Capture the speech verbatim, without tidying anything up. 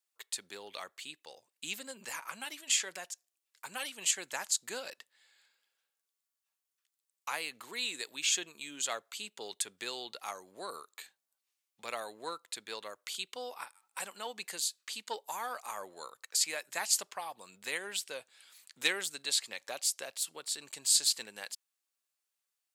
to build our people. Even in that, I'm not even sure that's, I'm not even sure that's good. I agree that we shouldn't use our people to build our work, but our work to build our people, I, I don't know, because people are our work. See, that, that's the problem. There's the, there's the disconnect. That's, that's what's inconsistent in that.